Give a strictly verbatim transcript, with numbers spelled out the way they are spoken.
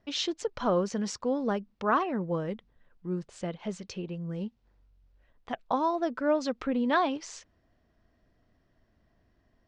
I should suppose in a school like Briarwood, Ruth said hesitatingly, that all the girls are pretty nice.